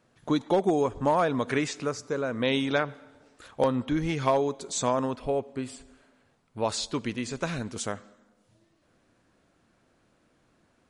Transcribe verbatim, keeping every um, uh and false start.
Kuid kogu maailma kristlastele, meile on tühi haud saanud hoopis vastupidise tähenduse.